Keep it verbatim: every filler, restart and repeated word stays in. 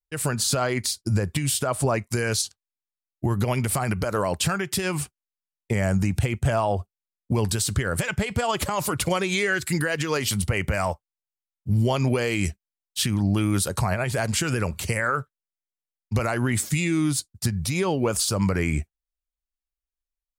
different sites that do stuff like this. We're going to find a better alternative, and the PayPal will disappear. I've had a PayPal account for twenty years. Congratulations, PayPal. One way to lose a client. I, I'm sure they don't care, but I refuse to deal with somebody